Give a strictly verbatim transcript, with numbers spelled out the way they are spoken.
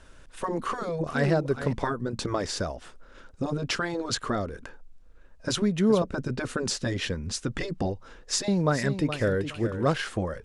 From crew, I had the compartment to myself, though the train was crowded. As we drew up at the different stations, the people, seeing my empty carriage, would rush for it.